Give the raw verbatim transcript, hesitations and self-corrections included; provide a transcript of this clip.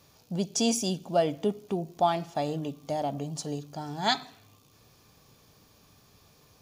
which is equal to two point five liter அப்படின்னு சொல்லியிருக்காங்க.